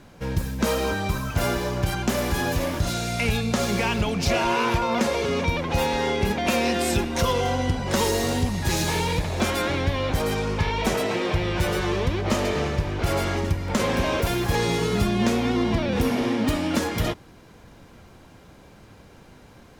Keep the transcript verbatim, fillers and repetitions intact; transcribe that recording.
Ain't got no job. It's a cold, cold day.